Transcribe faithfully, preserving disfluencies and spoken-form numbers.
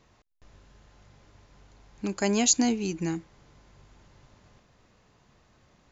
ну конечно видно